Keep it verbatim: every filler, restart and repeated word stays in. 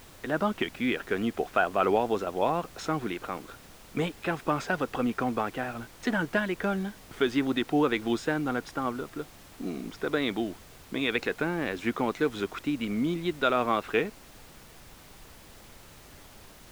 La Banque Q est reconnue pour faire valoir vos avoirs sans vous les prendre. Mais quand vous pensez à votre premier compte bancaire, tu sais, dans le temps à l'école, vous faisiez vos dépôts avec vos scènes dans la petite enveloppe. Hmm, c'était bien beau. Mais avec le temps, ce vieux compte-là vous a coûté des milliers de dollars en frais.